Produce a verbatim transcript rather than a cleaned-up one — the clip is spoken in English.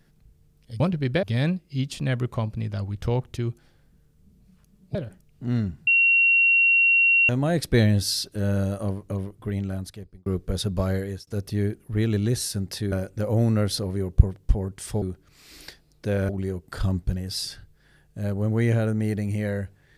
I want to be better. Again, each and every company that we talk to, better. Mm. My experience uh, of, of Green Landscaping Group as a buyer is that you really listen to uh, the owners of your por portfolio, the portfolio companies. Uh, when we had a meeting here